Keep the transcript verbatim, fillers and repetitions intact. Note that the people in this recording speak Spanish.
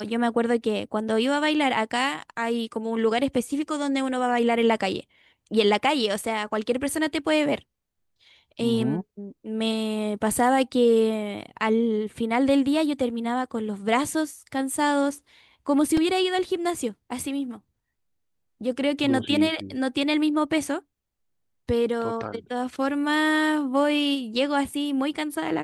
yo me acuerdo que cuando iba a bailar acá hay como un lugar específico donde uno va a bailar en la calle. Y en la calle, o sea, cualquier persona te puede ver. Em, Ujú. Me pasaba que al final del día yo terminaba con los brazos cansados, como si hubiera ido al gimnasio, así mismo. Yo creo que no tiene, Durísimo. no tiene el mismo peso, pero de Total. todas formas voy, llego así muy cansada a la